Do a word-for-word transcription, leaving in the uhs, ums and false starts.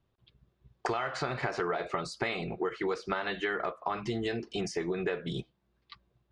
Clarkson has arrived from Spain, where he was manager of Ontinyent in Segunda B.